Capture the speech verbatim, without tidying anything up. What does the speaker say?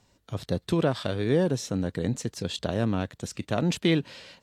auf der Turacher Höhe, das ist an der Grenze zur Steiermark, das Gitarrenspiel.